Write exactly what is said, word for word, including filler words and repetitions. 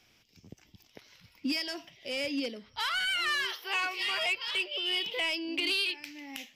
ये लो, ए ये लो। Some acting with angry.